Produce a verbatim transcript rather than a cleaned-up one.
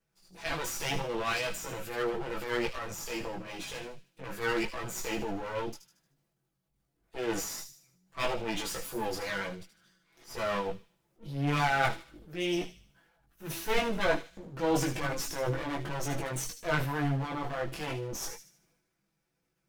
have a stable alliance in a very in a very unstable nation, in a very unstable world, is probably just a fool's errand. So, yeah, the the thing that goes against him, and it goes against every one of our kings,